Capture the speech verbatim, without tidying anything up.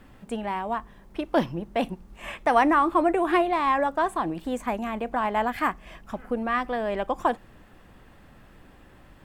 จริงแล้วอะพี่เปิดไม่เป็นแต่ว่าน้องเขามาดูให้แล้วแล้วก็สอนวิธีใช้งานเรียบร้อยแล้วล่ะค่ะขอบคุณมากเลยแล้วก็ขอ